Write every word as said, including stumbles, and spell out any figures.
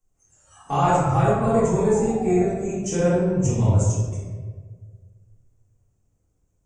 आज भाजपा के झोले से केरल की चरण जुमा मस्जिद।